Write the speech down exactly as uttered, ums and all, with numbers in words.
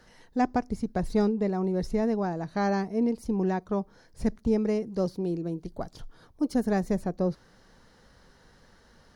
la participación de la Universidad de Guadalajara en el simulacro septiembre dos mil veinticuatro. Muchas gracias a todos.